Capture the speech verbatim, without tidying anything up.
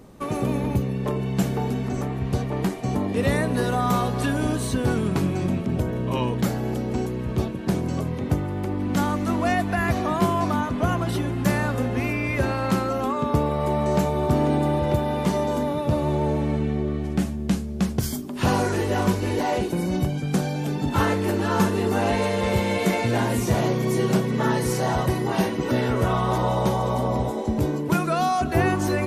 It ended all too soon. Oh. And on the way back home, I promise you'd never be alone. Hurry, don't be late. I can hardly wait. I said to myself when we're all